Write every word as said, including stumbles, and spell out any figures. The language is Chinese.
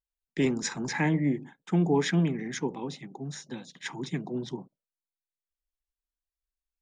并曾参与中国生命人寿保险公司的筹建工作。